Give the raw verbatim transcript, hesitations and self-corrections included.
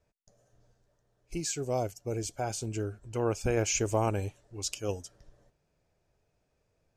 He survived but his passenger, Dorothea Schiavone, was killed.